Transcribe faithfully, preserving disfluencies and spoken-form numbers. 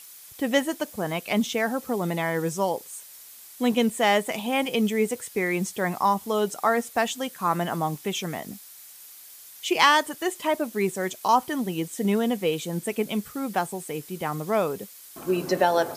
to visit the clinic and share her preliminary results. Lincoln says hand injuries experienced during offloads are especially common among fishermen. She adds that this type of research often leads to new innovations that can improve vessel safety down the road. We developed